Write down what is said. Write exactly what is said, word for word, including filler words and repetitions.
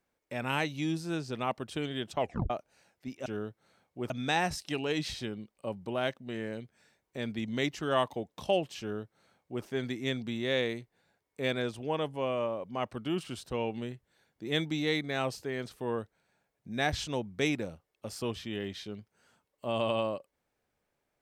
and I use it as an opportunity to talk about the with emasculation of black men and the matriarchal culture within the N B A. And as one of uh, my producers told me, the N B A now stands for National Beta Association. Uh,